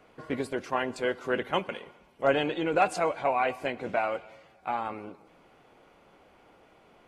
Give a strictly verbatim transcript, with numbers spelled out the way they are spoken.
because they're trying to create a company, right? And you know, that's how, how I think about um,